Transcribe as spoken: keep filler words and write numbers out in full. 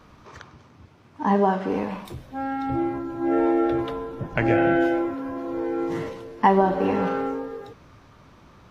I love you. Again. I love you.